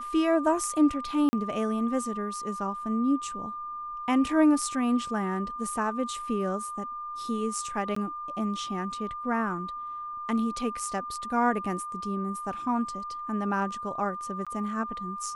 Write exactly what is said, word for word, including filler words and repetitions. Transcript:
Fear thus entertained of alien visitors is often mutual. Entering a strange land, the savage feels that he is treading enchanted ground, and he takes steps to guard against the demons that haunt it and the magical arts of its inhabitants.